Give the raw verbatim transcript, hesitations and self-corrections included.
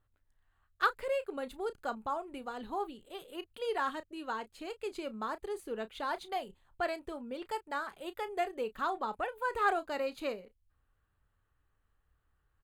આખરે એક મજબૂત કમ્પાઉન્ડ દિવાલ હોવી એ એટલી રાહતની વાત છે કે જે માત્ર સુરક્ષા જ નહીં પરંતુ મિલકતના એકંદર દેખાવમાં પણ વધારો કરે છે.